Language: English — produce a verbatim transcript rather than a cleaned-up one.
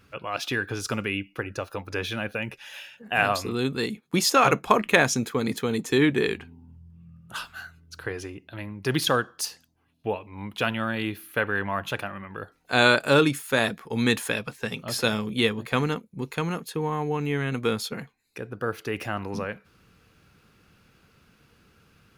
last year, because it's going to be pretty tough competition, I think. Um, Absolutely. We started a podcast in twenty twenty-two, dude. Oh, man, it's crazy. I mean, did we start, what, January, February, March? I can't remember. Uh, early Feb or mid-Feb, I think. Okay. So, yeah, we're coming up We're coming up to our one-year anniversary. Get the birthday candles out.